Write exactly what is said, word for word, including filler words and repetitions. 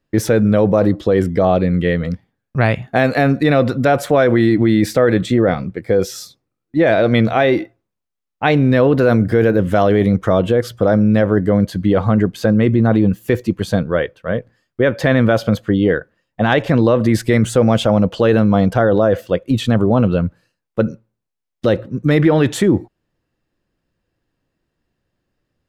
You said nobody plays God in gaming. Right. And, and you know, th- that's why we, we started G-Round, because, yeah, I mean, I I know that I'm good at evaluating projects, but I'm never going to be one hundred percent, maybe not even fifty percent right, right? We have ten investments per year. And I can love these games so much, I want to play them my entire life, like each and every one of them. But like maybe only two.